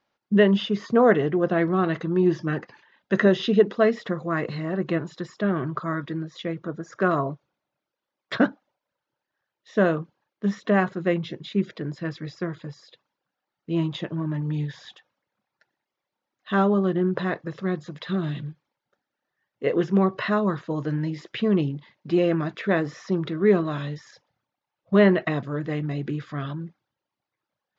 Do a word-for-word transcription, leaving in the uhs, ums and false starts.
Then she snorted with ironic amusement, because she had placed her white head against a stone carved in the shape of a skull. So, the staff of ancient chieftains has resurfaced, the ancient woman mused. How will it impact the threads of time? It was more powerful than these puny Dié Matres seemed to realize, whenever they may be from.